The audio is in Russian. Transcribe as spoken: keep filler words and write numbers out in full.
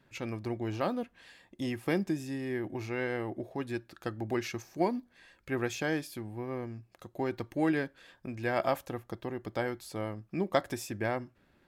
совершенно в другой жанр, и фэнтези уже уходит как бы больше в фон, превращаясь в какое-то поле для авторов, которые пытаются, ну, как-то себя